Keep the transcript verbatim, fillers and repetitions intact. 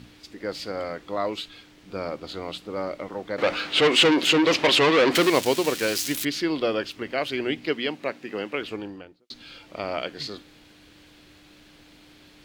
Estigues uh, claus de, de la nostra roqueta. Són, són, són dues persones, hem fet una foto perquè és difícil d'explicar, o sigui, no hi cabien pràcticament perquè són immenses. Uh, aquestes